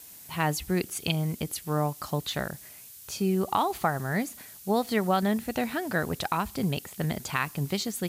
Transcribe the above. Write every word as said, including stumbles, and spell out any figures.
has roots in its rural culture. To all farmers, wolves are well known for their hunger, which often makes them attack and viciously